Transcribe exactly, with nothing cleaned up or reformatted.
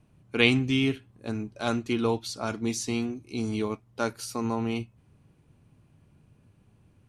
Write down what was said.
Reindeer and antelopes are missing in your taxonomy.